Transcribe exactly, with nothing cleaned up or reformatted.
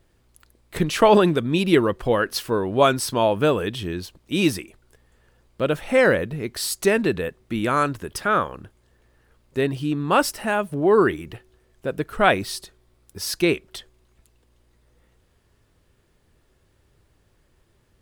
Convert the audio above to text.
Controlling the media reports for one small village is easy. But if Herod extended it beyond the town, then he must have worried that the Christ escaped.